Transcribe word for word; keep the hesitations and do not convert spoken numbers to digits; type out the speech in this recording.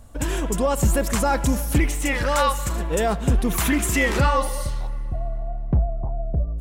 Und du hast es selbst gesagt, du fliegst hier raus. Ja, du fliegst hier raus.